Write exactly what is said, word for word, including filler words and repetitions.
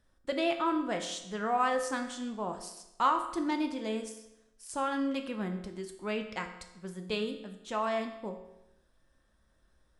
The day on which the royal sanction was, after many delays, solemnly given to this great act was a day of joy and hope.